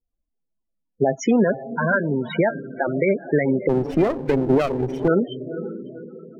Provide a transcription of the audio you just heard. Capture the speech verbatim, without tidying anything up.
La Xina ha anunciat també la intenció d'enviar missions